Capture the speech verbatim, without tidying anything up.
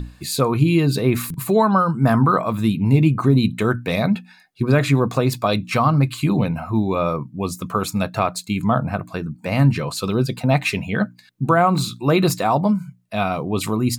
So he is a f- former member of the Nitty Gritty Dirt Band. He was actually replaced by John McEwen, who uh, was the person that taught Steve Martin how to play the banjo. So there is a connection here. Brown's latest album uh, was released